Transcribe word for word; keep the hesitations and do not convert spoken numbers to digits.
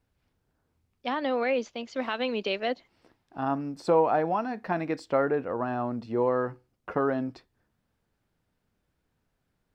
Yeah, no worries. Thanks for having me, David. Um, so I want to kind of get started around your current